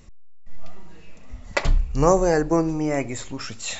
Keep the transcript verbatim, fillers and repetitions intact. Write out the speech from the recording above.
новый альбом миаги слушать